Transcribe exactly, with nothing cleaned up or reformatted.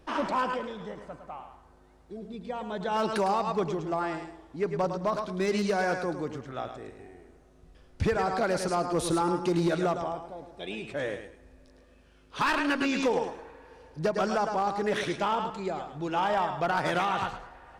उठा के नहीं देख सकता। इनकी क्या मजाल तो आपको जुटलाएं, ये बदबख्त मेरी आयतों को जुटलाते हैं। फिर आका अलैहिस्सलातु वस्सलाम के लिए अल्लाह पाक का एक तरीक है, हर नबी को जब अल्लाह पाक ने खिताब किया, बुलाया बराह रास्त,